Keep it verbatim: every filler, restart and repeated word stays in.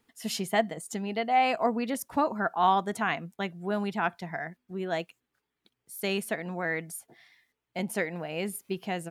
So she said this to me today, or we just quote her all the time. Like when we talk to her, we like say certain words in certain ways because